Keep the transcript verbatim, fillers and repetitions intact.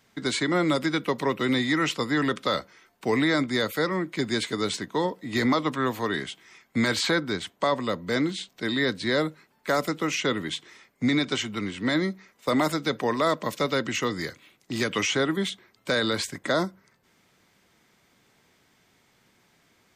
Σήμερα να δείτε το πρώτο, είναι γύρω στα δύο λεπτά. Πολύ ενδιαφέρον και διασκεδαστικό, γεμάτο πληροφορίες. Mercedes Pavla Benz.gr κάθετος service. Μείνετε συντονισμένοι, θα μάθετε πολλά από αυτά τα επεισόδια. Για το service, τα ελαστικά,